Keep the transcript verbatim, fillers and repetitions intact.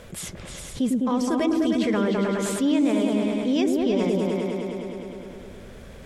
He's also been featured on C N N, E S P N,